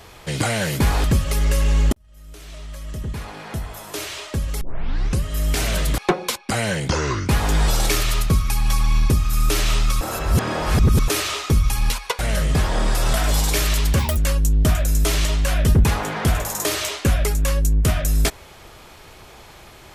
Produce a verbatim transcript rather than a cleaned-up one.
Bang. Bang. Bang.